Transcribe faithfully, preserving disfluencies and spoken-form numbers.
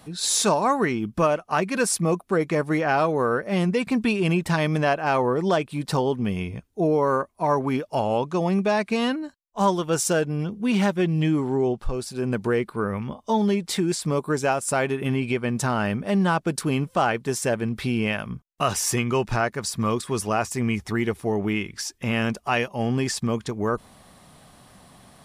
Sorry, but I get a smoke break every hour, and they can be any time in that hour like you told me. Or are we all going back in? All of a sudden, we have a new rule posted in the break room. Only two smokers outside at any given time, and not between five to seven p.m. A single pack of smokes was lasting me three to four weeks, and I only smoked at work